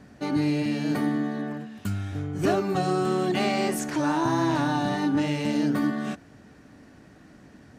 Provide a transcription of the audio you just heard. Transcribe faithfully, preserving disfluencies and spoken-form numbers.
The moon is climbing.